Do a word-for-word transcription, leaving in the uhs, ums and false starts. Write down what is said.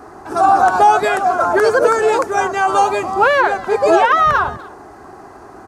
Logan, you're the thirtieth right now, Logan. Where? Yeah.